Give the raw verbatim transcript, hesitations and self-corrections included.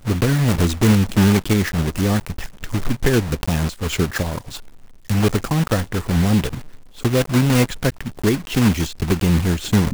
The baronet has been in communication with the architect who prepared the plans for Sir Charles, and with a contractor from London, so that we may expect great changes to begin here soon.